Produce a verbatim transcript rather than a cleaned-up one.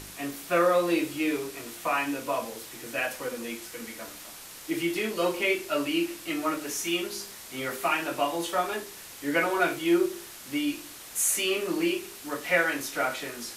and thoroughly view and find the bubbles, because that's where the leak is going to be coming from. If you do locate a leak in one of the seams and you're find the bubbles from it, you're going to want to view the seam leak repair instructions